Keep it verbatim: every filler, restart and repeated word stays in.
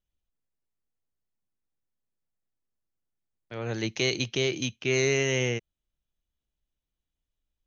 Órale, ¿y qué, y qué, y qué?